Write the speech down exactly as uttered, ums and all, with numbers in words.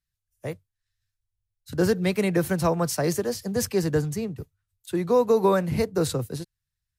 right? So does it make any difference how much size it is? In this case, it doesn't seem to. So you go, go, go and hit those surfaces.